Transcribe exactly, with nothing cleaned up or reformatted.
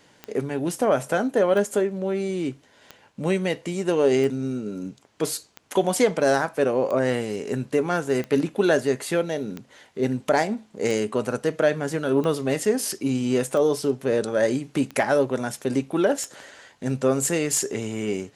Eh, me gusta bastante, ahora estoy muy, muy metido en, pues como siempre, ¿verdad? Pero eh, en temas de películas de acción en, en Prime, eh, contraté Prime hace un- algunos meses y he estado súper ahí picado con las películas. Entonces, eh,